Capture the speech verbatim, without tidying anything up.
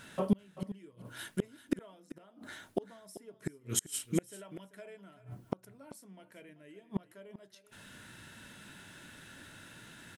yapmayı biliyor. Ve birazdan o dansı yapıyoruz. Mesela Macarena. Hatırlarsın Macarena'yı. Macarena çıktı.